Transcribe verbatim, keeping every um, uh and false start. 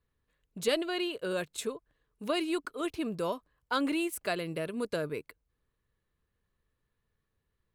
جَنؤری ٲٹھ چھُ ؤرۍ یُک ٲٹھم دۄہ اَنگریزی کیلنڈر مُطٲبِق۔